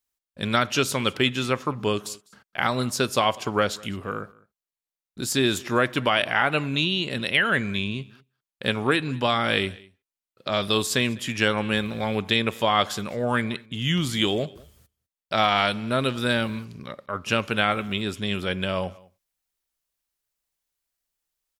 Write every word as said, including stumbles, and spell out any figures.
And not just on the pages of her books, Alan sets off to rescue her. This is directed by Adam Nee and Aaron Nee, and written by uh, those same two gentlemen, along with Dana Fox and Oren Uziel. Uh, none of them are jumping out at me as names I know.